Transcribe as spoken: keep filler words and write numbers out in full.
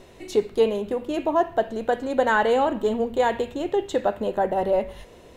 चिपके नहीं, क्योंकि ये बहुत पतली पतली बना रहे हैं और गेहूं के आटे की है तो चिपकने का डर है।